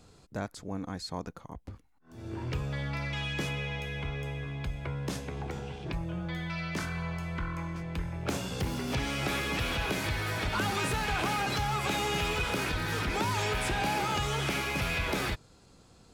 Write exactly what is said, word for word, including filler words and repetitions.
That's When I Saw the Cop.